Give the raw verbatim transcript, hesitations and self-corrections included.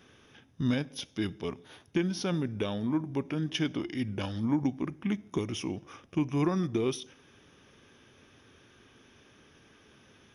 Maths paper. તેની સામે download button છે તો એ ડાઉનલોડ ઉપર ક્લિક કરશો તો ધોરણ દસ